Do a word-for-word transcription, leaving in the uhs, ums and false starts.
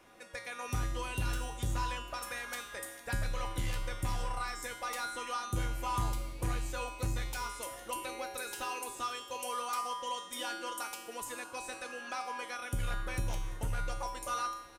Que no me hallo en la luz y salen par de mentes. Ya tengo los clientes pa' ahorrar ese payaso, yo ando enfado. Pero él se busca ese caso, los tengo estresados, no saben cómo lo hago todos los días, Jordan. Como si en el closet tengo un mago, me agarren mi respeto. O me toco pistola